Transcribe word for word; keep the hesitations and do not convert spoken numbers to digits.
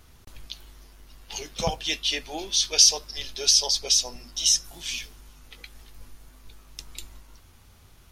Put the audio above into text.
Rue Corbier-Thiébaut, soixante mille deux cent soixante-dix Gouvion